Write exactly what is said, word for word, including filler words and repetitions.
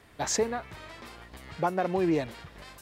la cena va a andar muy bien.